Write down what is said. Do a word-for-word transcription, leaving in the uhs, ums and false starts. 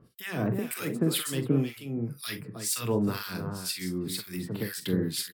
Yeah, I think like since we're making like subtle nods to some of these characters,